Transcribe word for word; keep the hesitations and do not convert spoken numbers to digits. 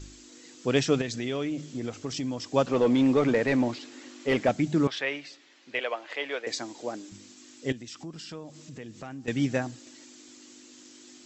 Por eso, desde hoy y en los próximos cuatro domingos leeremos el capítulo seis del Evangelio de San Juan, el discurso del pan de vida,